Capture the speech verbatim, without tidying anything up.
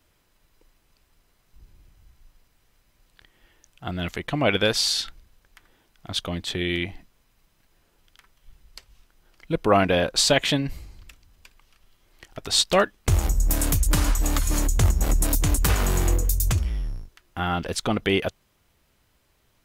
And then if we come out of this, that's going to loop around a section at the start. And it's going to be a